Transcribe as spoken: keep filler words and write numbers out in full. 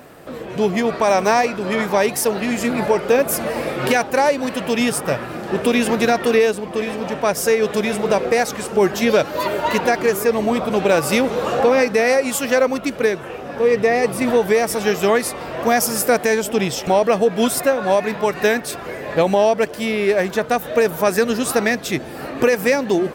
Do Rio Paraná e do Rio Ivaí, que são rios importantes, que atraem muito turista. O turismo de natureza, o turismo de passeio, o turismo da pesca esportiva, que está crescendo muito no Brasil. Então a ideia, isso gera muito emprego. Então a ideia é desenvolver essas regiões com essas estratégias turísticas. Uma obra robusta, uma obra importante, é uma obra que a gente já está fazendo justamente, prevendo o